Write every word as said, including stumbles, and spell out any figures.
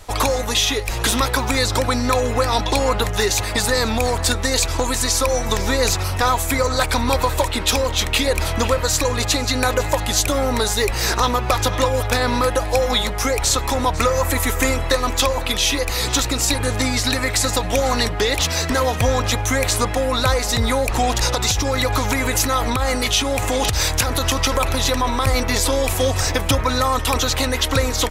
Fuck all this shit, cause my career's going nowhere, I'm bored of this. Is there more to this, or is this all there is? I feel like a motherfucking torture kid. The weather's slowly changing, now the fucking storm is it. I'm about to blow up and murder all you pricks. So call my bluff if you think that I'm talking shit. Just consider these lyrics as a warning, bitch. Now I warned you pricks, the ball lies in your court. I destroy your career, it's not mine, it's your fault. Time to torture rappers, yeah my mind is awful. If double entendres can explain so